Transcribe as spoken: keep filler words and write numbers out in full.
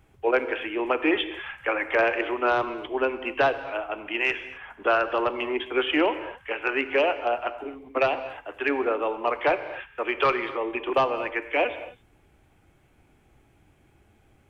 Volem que sigui el mateix, que és una, una entitat amb diners de, de l'administració que es dedica a, a comprar, a treure del mercat territoris del litoral, en aquest cas,